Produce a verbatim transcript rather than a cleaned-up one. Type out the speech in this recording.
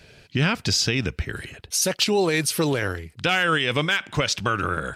You have to say the period. Sexual aids for Larry. Diary of a MapQuest murderer.